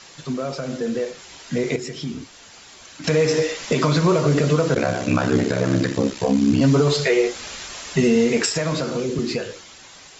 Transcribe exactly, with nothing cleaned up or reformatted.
acostumbrados a entender eh, ese giro. Tres, el Consejo de la Judicatura Federal, mayoritariamente con, con miembros eh, eh, externos al Poder Judicial.